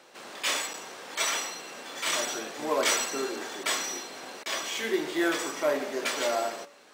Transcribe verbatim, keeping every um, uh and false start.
Actually, more like a thirty or fifty feet. Shooting here for trying to get uh,